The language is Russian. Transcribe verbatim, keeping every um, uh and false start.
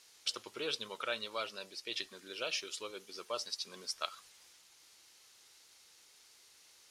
что по-прежнему крайне важно обеспечить надлежащие условия безопасности на местах.